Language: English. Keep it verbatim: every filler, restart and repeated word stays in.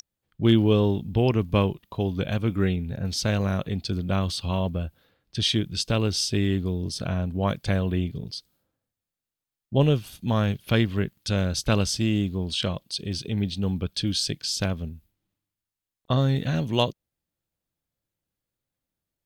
We will board a boat called the Evergreen and sail out into the Dowse Harbour to shoot the Steller's sea eagles and white-tailed eagles. One of my favourite uh, Steller sea eagle shots is image number two six seven. I have lots